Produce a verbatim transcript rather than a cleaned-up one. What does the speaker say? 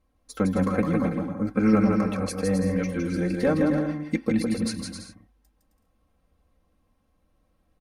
столь необходимой в напряженном противостоянии между израильтянами и палестинцами.